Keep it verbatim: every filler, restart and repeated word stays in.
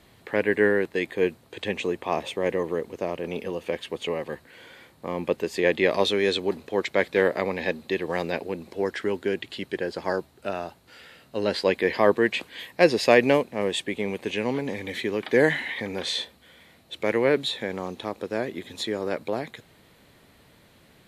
predator, they could potentially pass right over it without any ill effects whatsoever. Um, but that's the idea. Also, he has a wooden porch back there. I went ahead and did around that wooden porch real good to keep it as a har uh, a less like a harborage. As a side note, I was speaking with the gentleman, and if you look there in this spider webs, and on top of that you can see all that black.